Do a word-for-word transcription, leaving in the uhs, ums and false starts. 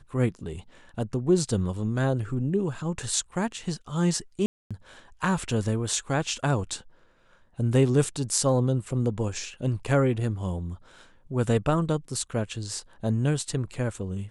greatly at the wisdom of a man who knew how to scratch his eyes in after they were scratched out. And they lifted Solomon from the bush and carried him home, where they bound up the scratches and nursed him carefully